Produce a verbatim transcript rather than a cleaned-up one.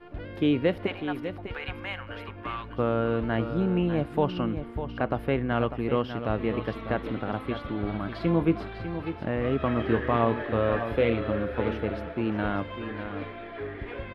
Και οι δεύτεροι είναι αυτοί που περιμένουν στον ΠΑΟΚ να γίνει εφόσον καταφέρει να ολοκληρώσει τα διαδικαστικά της μεταγραφής του Μαξίμοβιτς. Ε, είπαμε ότι ο ΠΑΟΚ θέλει τον ποδοσφαιριστή να